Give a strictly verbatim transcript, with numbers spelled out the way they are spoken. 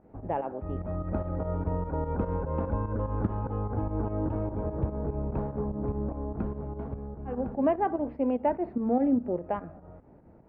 dalla botiga. El comerç de proximitat és molt important.